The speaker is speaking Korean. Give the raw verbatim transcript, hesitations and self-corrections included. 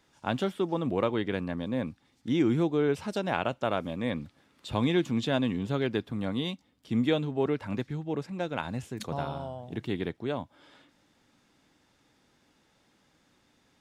안철수 후보는 뭐라고 얘기를 했냐면은 이 의혹을 사전에 알았다라면은 정의를 중시하는 윤석열 대통령이 김기현 후보를 당대표 후보로 생각을 안 했을 거다. 어. 이렇게 얘기를 했고요.